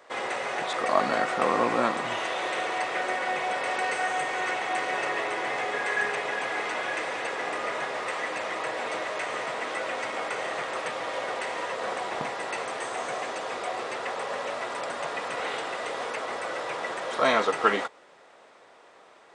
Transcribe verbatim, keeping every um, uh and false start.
Let's go on there for a little bit. This thing has a pretty